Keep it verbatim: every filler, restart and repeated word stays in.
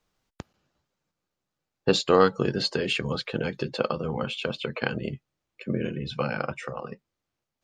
Historically, the station was connected to other Westchester County communities via a trolley.